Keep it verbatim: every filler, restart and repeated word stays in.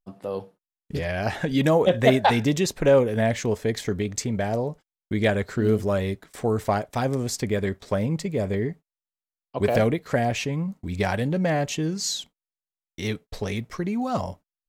though. Yeah, you know, they, they did just put out an actual fix for Big Team Battle. We got a crew of like four or five, five of us together playing together okay. without it crashing. We got into matches. It played pretty well.